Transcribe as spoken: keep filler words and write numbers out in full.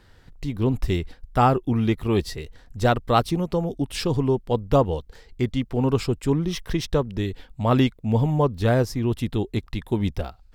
একটি গ্রন্থে তাঁর উল্লেখ রয়েছে, যার প্রাচীনতম উৎস হল পদ্মাবত। এটি পনেরোশো চল্লিশ খ্রিস্টাব্দে মালিক মুহাম্মদ জায়াসি রচিত একটি কবিতা।